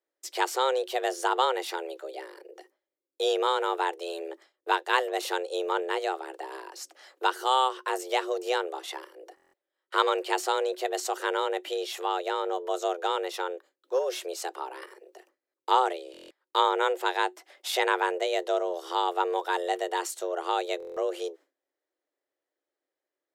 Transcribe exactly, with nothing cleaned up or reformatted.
کسانی که به زبانشان میگویند ایمان آوردیم و قلبشان ایمان نیاورده است و خواه از یهودیان باشند، همان کسانی که به سخنان پیشوایان و بزرگانشان گوش می سپارند. آری، آنان فقط شنونده دروغ‌ها و مقلد دستورهای گروهی